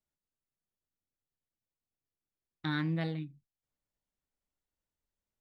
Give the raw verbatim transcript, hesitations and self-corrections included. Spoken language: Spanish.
Ándale.